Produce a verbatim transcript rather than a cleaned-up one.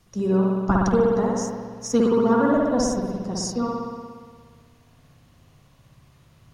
Partido Patriotas se jugaba la clasificación